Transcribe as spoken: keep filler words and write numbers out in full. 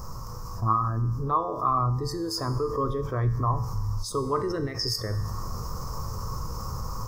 Uh, now uh, this is a sample project right now. So what is the next step?